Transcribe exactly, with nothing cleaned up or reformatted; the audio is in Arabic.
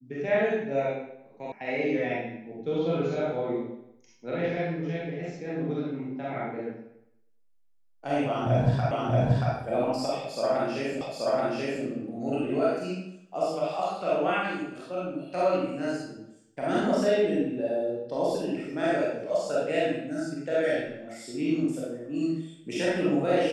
بتعرض قضايا حقيقيه يعني، وبتوصل رساله قويه. وده بيخلي المشاهد يحس كده انه جزء من المجتمع بجد. ايوه عندك حق، عندك حق، كلامك صح. بصراحه انا شايف بصراحه انا شايف ان الجمهور دلوقتي اصبح اكتر وعي وبيختار المحتوى اللي بيناسبه. كمان وسائل ال- التواصل الاجتماعي بقت بتأثر جامد. الناس بتتابع الممثلين والفنانين بشكل مباشر.